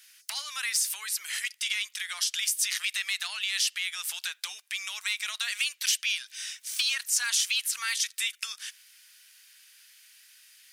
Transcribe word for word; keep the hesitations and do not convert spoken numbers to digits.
Palmares von unserem heutigen Interviewgast liest sich wie der Medaillenspiegel von den Doping-Norweger oder Winterspiel. vierzehn Schweizer Meistertitel.